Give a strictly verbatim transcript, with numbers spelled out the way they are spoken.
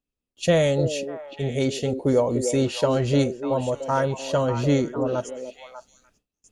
Change in Haitian Creole. You say changer one more time. Changer one last time.